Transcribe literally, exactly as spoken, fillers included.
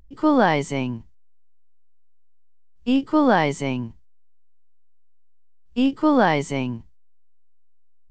equalizing, equalizing, equalizing.